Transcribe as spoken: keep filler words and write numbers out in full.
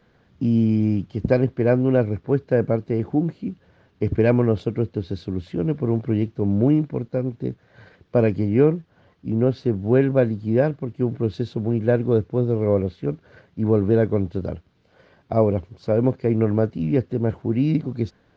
y que están esperando una respuesta de parte de Junji. Esperamos nosotros esto se solucione por un proyecto muy importante para Quellón y no se vuelva a liquidar, porque es un proceso muy largo después de revaluación y volver a contratar. Ahora, sabemos que hay normativas, temas jurídicos que